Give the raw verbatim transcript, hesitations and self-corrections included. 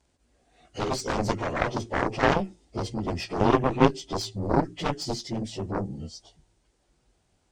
Er ist ein separates Bauteil, das mit dem Steuergerät des Multec-Systems verbunden ist.